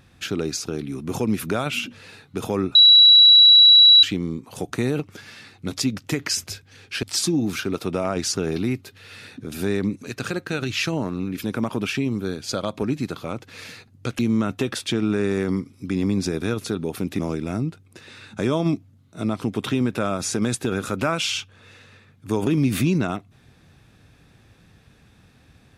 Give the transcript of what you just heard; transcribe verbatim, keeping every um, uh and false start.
של הישראליות. בכל מפגש, בכל עם חוקר, נציג טקסט שצוב של התודעה הישראלית, ואת החלק הראשון, לפני כמה חודשים, וסערה פוליטית אחת, עם הטקסט של בנימין זאב הרצל באופן טינוילנד. היום אנחנו פותחים את הסמסטר החדש, ועוברים מווינה